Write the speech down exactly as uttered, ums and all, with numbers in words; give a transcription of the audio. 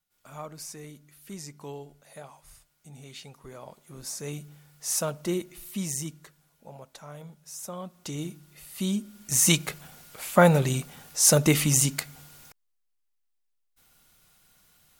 how to say physical health in Haitian Creole. You will say santé physique. One more time, santé physique. Finally, santé physique.